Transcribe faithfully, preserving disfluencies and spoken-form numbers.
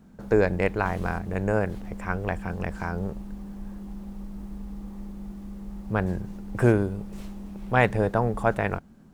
เตือนเดดไลน์มาเนิ่นๆหลายครั้งหลายครั้งหลายครั้งมันคือไม่เธอต้องเข้าใจหน่อย